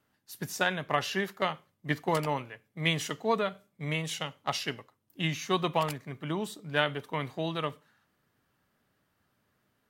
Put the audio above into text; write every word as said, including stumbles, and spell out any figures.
Специальная прошивка Bitcoin Only. Меньше кода, меньше ошибок. И еще дополнительный плюс для биткоин-холдеров.